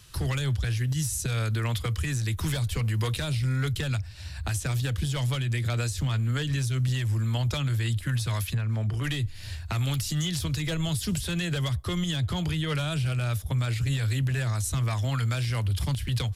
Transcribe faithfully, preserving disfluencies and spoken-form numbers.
Courlet au préjudice de l'entreprise Les Couvertures du Bocage, lequel a servi à plusieurs vols et dégradations à Noailles-les-Aubiers, Voulementin. Le véhicule sera finalement brûlé à Montigny. Ils sont également soupçonnés d'avoir commis un cambriolage à la fromagerie Ribler à Saint-Varan. Le majeur de trente-huit ans